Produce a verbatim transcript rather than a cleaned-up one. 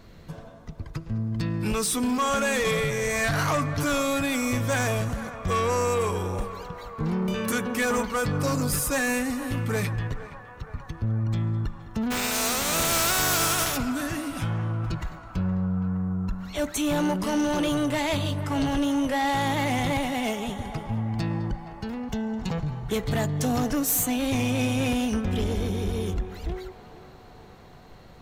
No somebody out do oh, te quiero para todo sempre. Eu te amo como ninguém, como ninguém. E é pra todo sempre.